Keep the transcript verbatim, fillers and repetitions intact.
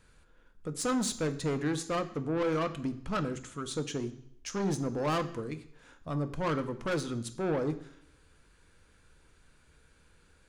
But some spectators thought the boy ought to be punished for such a treasonable outbreak on the part of a president's boy,